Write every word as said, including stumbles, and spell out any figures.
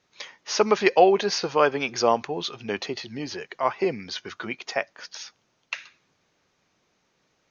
Some of the oldest surviving examples of notated music are hymns with Greek texts.